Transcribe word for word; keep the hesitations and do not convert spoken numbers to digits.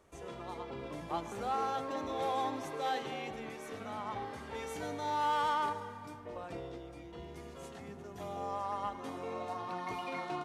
А за окном стоит весна, весна по имени Светлана.